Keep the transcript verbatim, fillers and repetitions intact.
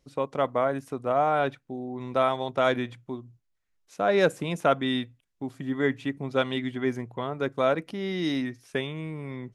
só trabalho, estudar, tipo, não dá vontade de, tipo, sair assim, sabe? Tipo, se divertir com os amigos de vez em quando. É claro que sem